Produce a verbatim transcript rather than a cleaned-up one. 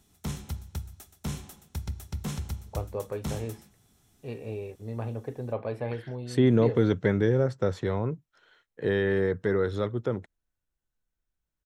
En cuanto a paisajes, eh, eh, me imagino que tendrá paisajes muy Sí, no, pues fríos. depende de la estación, eh, pero eso es algo también